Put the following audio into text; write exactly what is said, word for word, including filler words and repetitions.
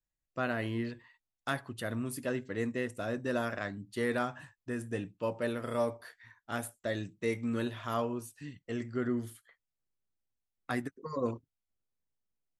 para ir a escuchar música diferente. Está desde la ranchera, desde el pop, el rock, hasta el techno, el house, el groove. Hay de todo.